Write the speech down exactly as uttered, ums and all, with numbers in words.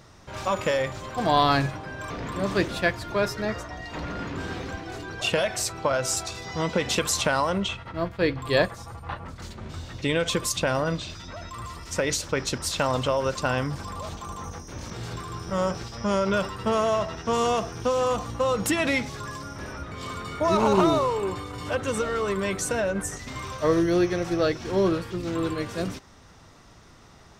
Okay. Come on. You wanna play Chex Quest next? Chex Quest? You wanna play Chips Challenge? You wanna play Gex? Do you know Chips Challenge? Because I used to play Chips Challenge all the time. Uh, oh no. Oh, oh, oh, oh, Diddy! Whoa! Ooh. That doesn't really make sense. Are we really gonna be like, oh, this doesn't really make sense?